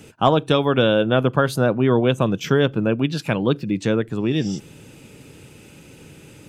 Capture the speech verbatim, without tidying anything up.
I looked over to another person that we were with on the trip, and they, we just kind of looked at each other because we didn't